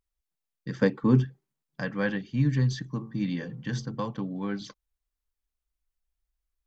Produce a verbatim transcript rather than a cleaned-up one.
If I could, I'd write a huge encyclopedia just about the words